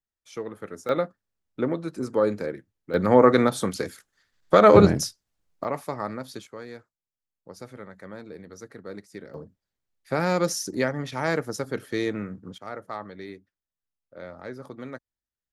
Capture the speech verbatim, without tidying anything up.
الشغل في الرسالة لمدة أسبوعين تقريبا، لأن هو الراجل نفسه مسافر. فأنا تمام. قلت أرفه عن نفسي شوية وأسافر أنا كمان، لأني بذاكر بقالي كتير قوي. فبس يعني مش عارف أسافر فين، مش عارف أعمل إيه. آه، عايز أخد منك